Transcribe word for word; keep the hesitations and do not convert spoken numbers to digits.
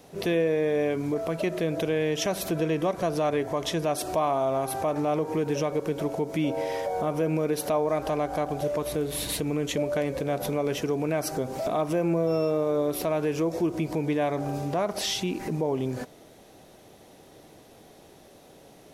Pachete între șase sute de lei doar cazare cu acces la spa, la, spa, la locurile de joacă pentru copii. Avem restaurant la carte unde se poate să se mănânce mâncare internațională și românească. Avem uh, sala de jocuri, ping-pong, biliard, dart și bowling.